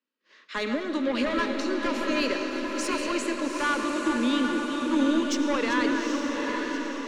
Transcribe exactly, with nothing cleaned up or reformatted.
Raimundo morreu na quinta-feira e só foi sepultado no domingo, no último horário.